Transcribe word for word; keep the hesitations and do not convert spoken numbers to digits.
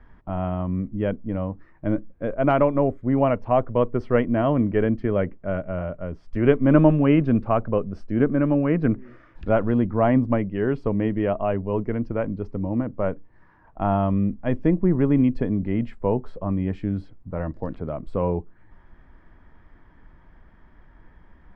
Um, yet, you know, and and I don't know if we want to talk about this right now and get into like a, a, a student minimum wage and talk about the student minimum wage, and that really grinds my gears. So maybe I, I will get into that in just a moment. But um, I think we really need to engage folks on the issues that are important to them. So